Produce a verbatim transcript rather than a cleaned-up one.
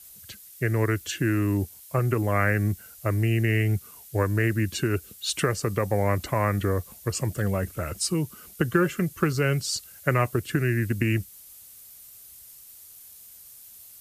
in order to underline a meaning or maybe to stress a double entendre or something like that. So the Gershwin presents an opportunity to be